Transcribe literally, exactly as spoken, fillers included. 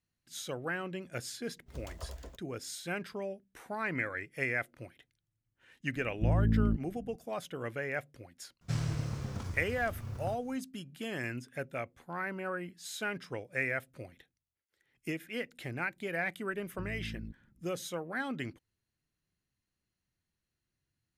surrounding assist points to a central primary A F point. You get a larger movable cluster of A F points. A F always begins at the primary central A F point. If it cannot get accurate information, the surrounding